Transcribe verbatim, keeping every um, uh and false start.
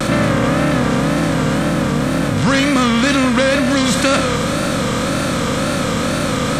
Bring my little red rooster.